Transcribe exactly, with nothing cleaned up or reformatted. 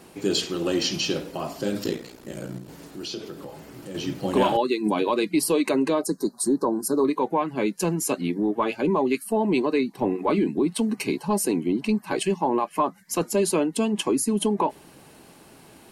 this relationship authentic and reciprocal, as you point out. 我認為我哋必須更加積極主動，使到呢個關係真實而互惠。喺貿易方面，我哋同委員會中嘅其他成員已經提出一項立法，實際上將取消中國